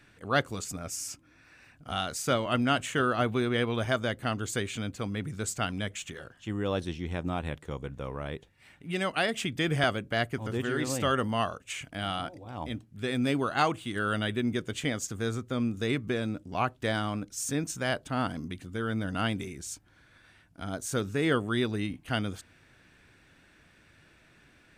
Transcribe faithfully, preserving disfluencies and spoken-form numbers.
recklessness. Uh, so I'm not sure I will be able to have that conversation until maybe this time next year. She realizes you have not had COVID, though, right? You know, I actually did have it back at oh, the very really? start of March. Uh, oh, wow. And, and they were out here, and I didn't get the chance to visit them. They've been locked down since that time because they're in their nineties. Uh, so they are really kind of